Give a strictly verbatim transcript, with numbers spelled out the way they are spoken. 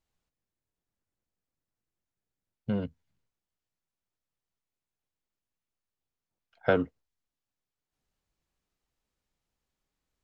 مم. حلو.